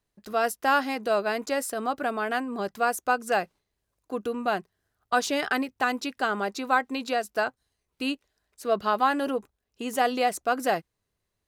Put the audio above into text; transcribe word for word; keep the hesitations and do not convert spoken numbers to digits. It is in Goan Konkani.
म्हत्वासता हें दोगांचें समप्रमाणान म्हत्व आसपाक जाय कुटुंबान अशें आनी तांची कामाची वांटणी जी आसता ती स्वभावानुरूप ही जाल्ली आसपाक जाय.